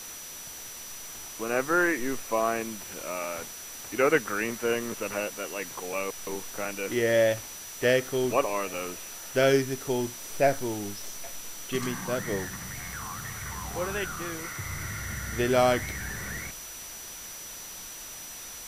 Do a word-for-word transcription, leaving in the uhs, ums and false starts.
Whenever you find, uh, you know the green things that ha that like glow, kind of? Yeah, they're called... What are those? Those are called Sevils. Jimmy Seville. What do they do? They like...